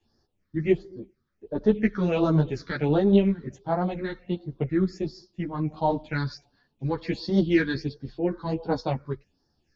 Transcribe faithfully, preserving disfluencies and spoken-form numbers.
You give a typical element is gadolinium, it's paramagnetic, it produces T one contrast, and what you see here, this is before contrast output.